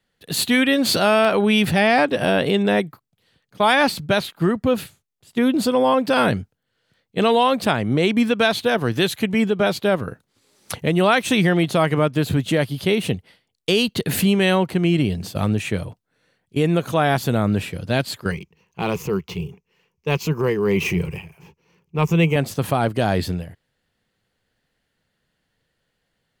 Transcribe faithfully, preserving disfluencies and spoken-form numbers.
students uh, we've had uh, in that class. Best group of students in a long time. In a long time. Maybe the best ever. This could be the best ever. And you'll actually hear me talk about this with Jackie Cation. Eight female comedians on the show. In the class and on the show. That's great. Out of thirteen. That's a great ratio to have. Nothing against the five guys in there.